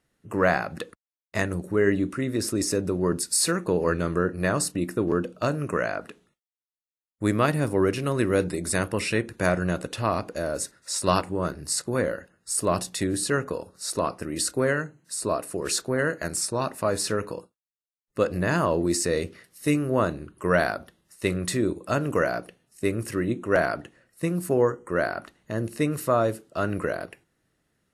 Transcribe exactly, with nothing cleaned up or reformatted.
grabbed. And where you previously said the words circle or number, now speak the word ungrabbed. We might have originally read the example shape pattern at the top as slot one square, slot two circle, slot three square, slot four square, and slot five circle. But now we say thing one grabbed, thing two ungrabbed, thing three grabbed, thing four grabbed, and thing five ungrabbed.